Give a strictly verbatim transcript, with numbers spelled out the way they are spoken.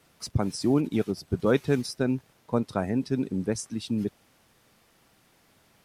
Expansion ihres bedeutendsten Kontrahenten im westlichen